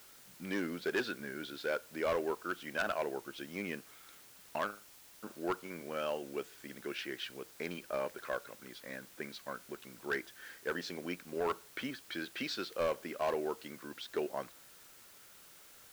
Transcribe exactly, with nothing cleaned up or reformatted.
news that isn't news is that the auto workers, the United Auto Workers, the union, aren't working well with the negotiation with any of the car companies, and things aren't looking great. Every single week, more piece, pieces of the auto working groups go on